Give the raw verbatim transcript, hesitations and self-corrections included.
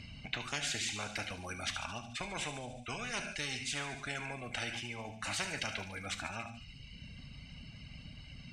溶かしてしまったと思いますか？そもそもどうやっていちおくえんもの大金を稼げたと思いますか？